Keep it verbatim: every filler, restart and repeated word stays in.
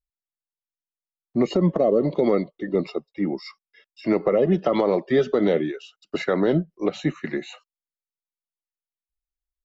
No s'empraven com a anticonceptius, sinó per a evitar malalties venèries, especialment la sífilis.